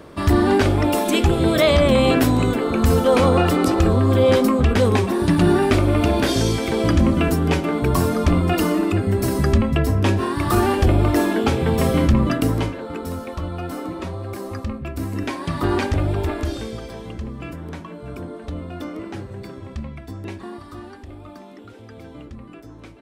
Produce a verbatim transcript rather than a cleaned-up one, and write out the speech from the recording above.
Tikure murudo, tikure murudo.